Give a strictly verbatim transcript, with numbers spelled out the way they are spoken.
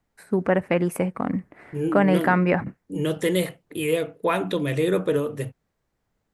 súper felices con, con el No, cambio. no tenés idea cuánto me alegro, pero